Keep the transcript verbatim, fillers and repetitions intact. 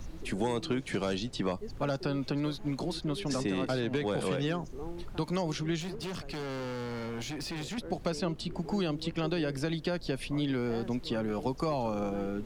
Tu vois un truc, tu réagis, t'y vas. Voilà, t'as une, t'as une, no- une grosse notion d'interaction. Allez, Beck, ouais, pour ouais. finir. Donc non, je voulais juste dire que c'est juste pour passer un petit coucou et un petit clin d'œil à Xalika qui a fini le, donc qui a le record euh,